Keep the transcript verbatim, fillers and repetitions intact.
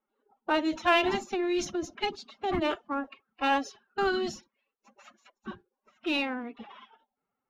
By the time the series was pitched to the network as Who's Scared?